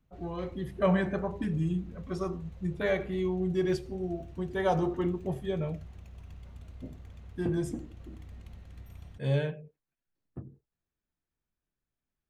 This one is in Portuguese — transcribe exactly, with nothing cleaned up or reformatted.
Pô, aqui fica ruim até para pedir. A pessoa entrega aqui o endereço pro, pro entregador, pô, ele não confia, não. Entendeu? É.